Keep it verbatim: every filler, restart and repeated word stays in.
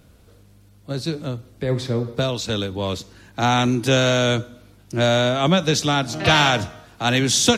Was it? Uh, Bellshill. Bellshill it was. And uh, uh, I met this lad's dad, and he was such